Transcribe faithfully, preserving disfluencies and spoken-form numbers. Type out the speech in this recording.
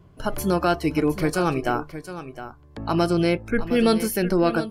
파트너가 되기로 결정합니다. 아마존의 풀필먼트 센터와 같은